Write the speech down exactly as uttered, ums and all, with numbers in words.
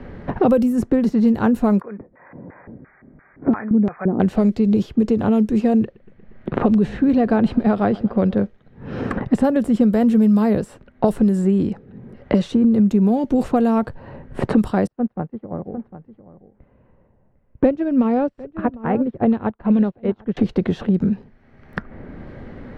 Aber dieses bildete den Anfang und war ein wundervoller Anfang, den ich mit den anderen Büchern vom Gefühl her gar nicht mehr erreichen konnte. Es handelt sich um Benjamin Myers, Offene See, erschienen im Dumont Buchverlag zum Preis von zwanzig Euro. Benjamin Myers hat eigentlich eine Art Coming-of-Age-Geschichte geschrieben.